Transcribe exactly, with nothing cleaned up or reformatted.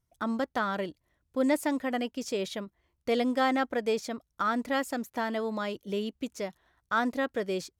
അമ്പത്താറിൽ പുനഃസംഘടനയ്ക്ക് ശേഷം തെലങ്കാന പ്രദേശം ആന്ധ്രാ സംസ്ഥാനവുമായി ലയിപ്പിച്ച് ആന്ധ്രാ പ്രദേശ്